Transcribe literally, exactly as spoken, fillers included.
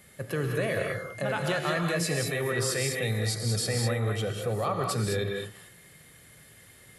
that they're there. And I, yet I'm guessing if they were to say things in the same language that Phil Robertson did,